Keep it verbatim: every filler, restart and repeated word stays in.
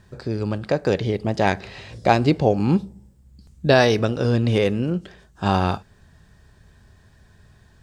คือมันก็เกิดเหตุมาจากการที่ผมได้บังเอิญเห็น